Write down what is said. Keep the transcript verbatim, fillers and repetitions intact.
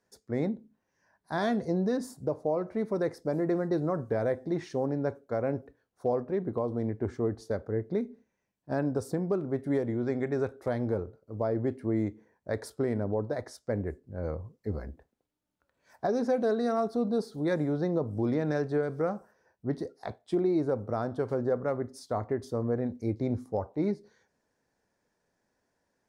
explained. And in this, the fault tree for the expanded event is not directly shown in the current fault tree because we need to show it separately. And the symbol which we are using, it is a triangle by which we explain about the expanded uh, event. As I said earlier also, this we are using a Boolean algebra, which actually is a branch of algebra which started somewhere in eighteen forties.